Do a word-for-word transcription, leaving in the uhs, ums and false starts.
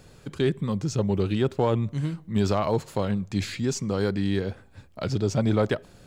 getreten und das ist ja moderiert worden. Mhm. Mir ist auch aufgefallen, die schießen da ja die, also da sind die Leute ja